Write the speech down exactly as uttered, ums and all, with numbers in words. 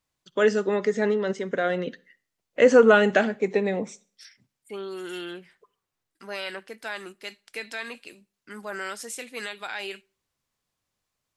Por eso como que se animan siempre a venir. Esa es la ventaja que tenemos. Sí. Bueno, que Tuani, que, que Tuani, que, bueno, no sé si al final va a ir